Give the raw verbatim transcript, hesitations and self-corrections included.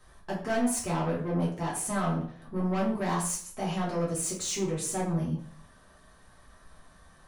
A gun scabbard will make that sound when one grasps the handle of a six-shooter suddenly.